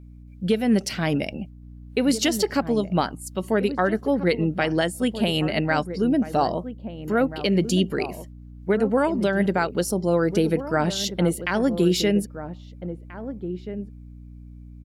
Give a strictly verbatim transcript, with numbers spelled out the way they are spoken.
Given the timing, it was just a couple of months before the article written by Leslie Kean and Ralph Blumenthal broke in The Debrief, where the world learned about whistleblower David Grush and his allegations